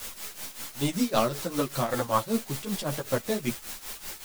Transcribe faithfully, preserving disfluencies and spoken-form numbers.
நிதி அழுத்தங்கள் காரணமாக குற்றம் சாட்டப்பட்ட